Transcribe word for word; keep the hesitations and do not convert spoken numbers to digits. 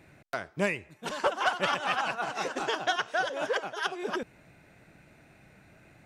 नहीं।